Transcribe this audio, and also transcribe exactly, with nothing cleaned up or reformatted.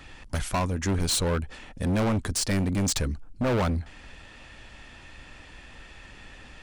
My father drew his sword, and no one could stand against him. No one!